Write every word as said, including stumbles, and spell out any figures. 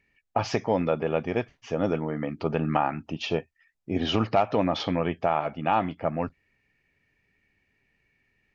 a seconda della direzione del movimento del mantice. Il risultato è una sonorità dinamica molto